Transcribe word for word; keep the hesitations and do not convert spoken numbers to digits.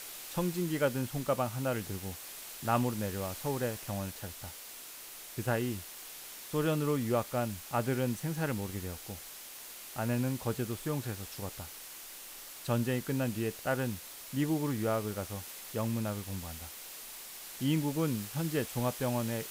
청진기가 든 손가방 하나를 들고 남으로 내려와 서울의 병원을 찾았다. 그 사이 소련으로 유학 간 아들은 생사를 모르게 되었고 아내는 거제도 수용소에서 죽었다. 전쟁이 끝난 뒤에 딸은 미국으로 유학을 가서 영문학을 공부한다. 이인국은 현재 종합병원의